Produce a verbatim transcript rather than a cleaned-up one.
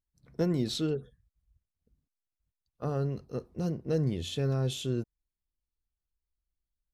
那你是，嗯呃，那那你现在是